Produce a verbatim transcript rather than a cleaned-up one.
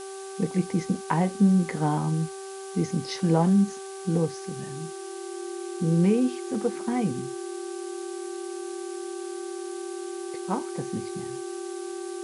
wirklich diesen alten Gram, diesen Schlons loszuwerden, mich zu befreien. Ich brauche das nicht mehr.